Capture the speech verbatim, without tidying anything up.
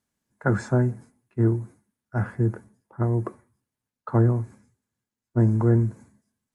Gawsai, giw, achub, pawb, coil, maengwyn.